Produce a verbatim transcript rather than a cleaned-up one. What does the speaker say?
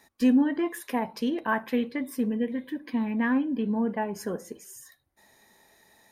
Demodex cati are treated similarly to canine demodiosis.